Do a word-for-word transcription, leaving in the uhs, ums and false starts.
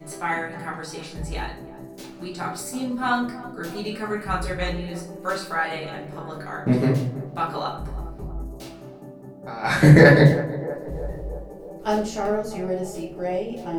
inspiring conversations yet. We talked steampunk, graffiti-covered concert venues, First Friday, and public art. Mm-hmm. Buckle up. Uh. I'm Charles, you're in a Secret. I'm